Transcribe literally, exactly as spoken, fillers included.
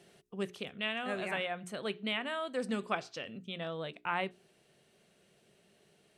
with Camp Nano oh, as yeah. I am to like Nano. There's no question, you know, like I